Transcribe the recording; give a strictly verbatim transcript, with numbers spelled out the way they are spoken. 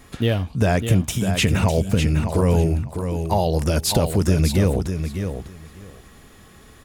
Yeah, that yeah, can teach that and can help teach and, and grow, and grow all of that stuff within, that the stuff within the guild.